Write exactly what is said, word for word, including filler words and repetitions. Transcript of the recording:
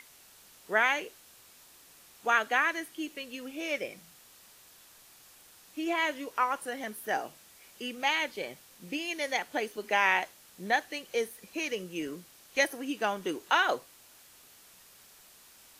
right? While God is keeping you hidden, he has you all to himself. Imagine being in that place with God. Nothing is hitting you. Guess what he gonna do? Oh,